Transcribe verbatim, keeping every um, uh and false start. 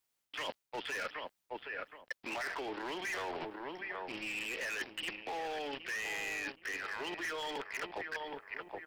Trump, o sea, Trump, o sea, Trump. Marco Rubio, Rubio y el equipo de, de Rubio, Rubio, Rubio.